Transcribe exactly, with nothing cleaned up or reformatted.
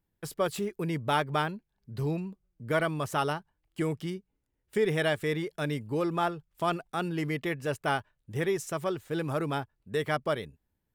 त्यसपछि उनी बागबान, धुम, गरम मसाला, क्यों की, फिर हेरा फेरी अनि गोलमाल फन अनलिमिटेड जस्ता धेरै सफल फिल्महरूमा देखा परिन्।